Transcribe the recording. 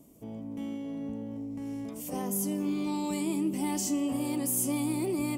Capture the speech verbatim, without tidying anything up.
Faster than the wind, passion innocent.